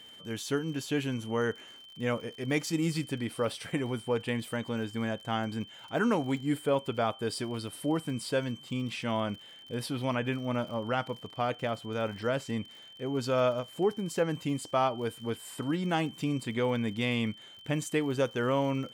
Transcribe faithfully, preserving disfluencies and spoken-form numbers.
There's certain decisions where, you know, it, it makes it easy to be frustrated with what James Franklin is doing at times. And I don't know what you felt about this. It was a fourth and seventeen, Sean. This was one I didn't want to uh, wrap up the podcast without addressing. It was a fourth and seventeen spot with, with three nineteen to go in the game. Penn State was at their own